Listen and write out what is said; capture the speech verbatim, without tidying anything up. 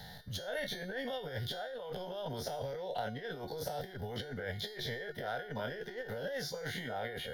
જ્યારે ચેન્નઈમાં વહેંચાયેલ ઓટોમાં મુસાફરો અન્ય લોકો સાથે ભોજન વહેંચે છે ત્યારે મને તે હૃદયસ્પર્શી લાગે છે.